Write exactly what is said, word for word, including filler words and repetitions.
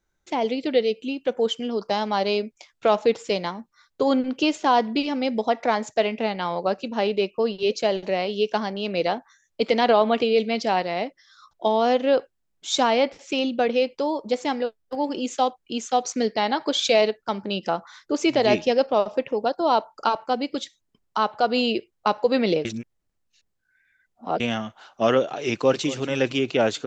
Salary तो directly proportional होता है हमारे प्रॉफिट से ना। तो उनके साथ भी हमें बहुत ट्रांसपेरेंट रहना होगा कि भाई देखो ये चल रहा है, ये कहानी है, मेरा इतना रॉ मटेरियल में जा रहा है। और शायद सेल बढ़े तो जैसे हम लोगों को ईसॉप ईसॉप्स मिलता है ना कुछ शेयर कंपनी का, तो उसी तरह जी। की अगर प्रॉफिट होगा तो आप आपका भी कुछ, आपका भी आपको भी मिलेगा। और जी हाँ। और एक और चीज होने लगी है कि आजकल